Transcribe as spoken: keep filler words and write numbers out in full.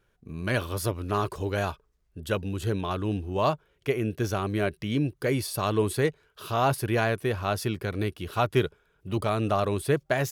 میں غضبناک ہو گیا جب مجھے معلوم ہوا کہ انتظامیہ ٹیم کئی سالوں سے خاص رعایتیں حاصل کرنے کی خاطر دکانداروں سے پیسے